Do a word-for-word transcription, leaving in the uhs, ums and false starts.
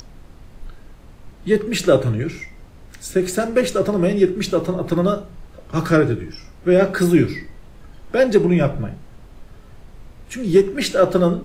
yetmiş ile atanıyor. seksen beş ile atanamayan yetmiş ile atan, atanana hakaret ediyor. Veya kızıyor. Bence bunu yapmayın. Çünkü yetmiş ile atanan